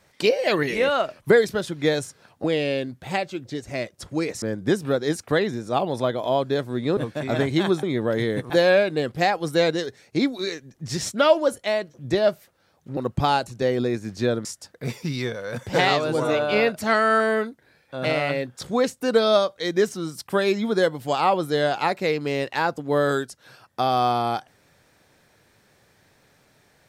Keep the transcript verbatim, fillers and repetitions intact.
scary. Yeah. Very special guest when Patrick just had twists. And this brother, it's crazy. It's almost like an all-deaf reunion. Okay. I think he was right here. There, and then Pat was there. He just Snow was at Def on the pod today, ladies and gentlemen. Yeah. Pat was, was uh, an intern. Uh-huh. And twisted up, and this was crazy. You were there before I was there. I came in afterwards. Uh,